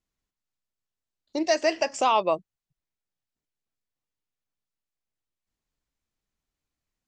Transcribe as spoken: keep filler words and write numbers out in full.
انت اسئلتك صعبة.